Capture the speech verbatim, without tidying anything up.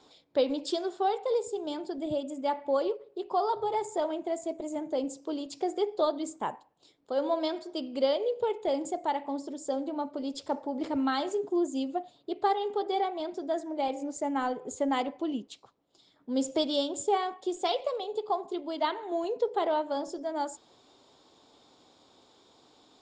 permitindo o fortalecimento de redes de apoio e colaboração entre as representantes políticas de todo o Estado. Foi um momento de grande importância para a construção de uma política pública mais inclusiva e para o empoderamento das mulheres no cenário, cenário político. Uma experiência que certamente contribuirá muito para o avanço da nossa